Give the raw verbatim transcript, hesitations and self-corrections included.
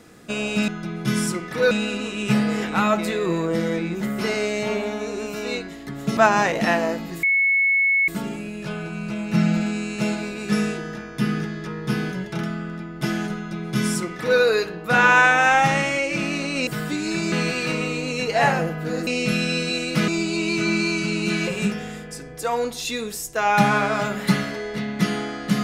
So good, I'll do anything by apathy. So goodbye, the apathy. So don't you stop.